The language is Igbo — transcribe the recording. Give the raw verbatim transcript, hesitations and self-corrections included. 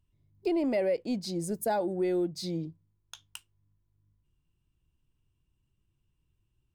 Gịnị mere i ji zụta uwe ojii?